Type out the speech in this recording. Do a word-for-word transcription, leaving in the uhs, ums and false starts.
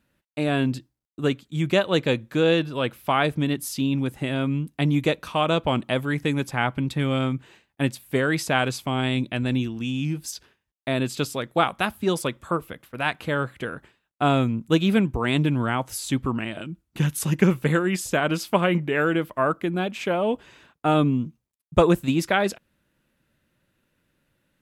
And like you get like a good like five minute scene with him, and you get caught up on everything that's happened to him, and it's very satisfying. And then he leaves, and it's just like, wow, that feels like perfect for that character. Um, like even Brandon Routh's Superman gets like a very satisfying narrative arc in that show. Um, but with these guys,